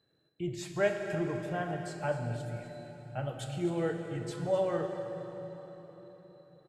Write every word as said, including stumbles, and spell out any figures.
It spread through the planet's atmosphere and obscured its more